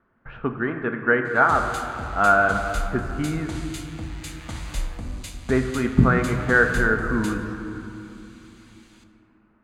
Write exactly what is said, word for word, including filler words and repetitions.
Marshall Green did a great job because uh, he's basically playing a character who's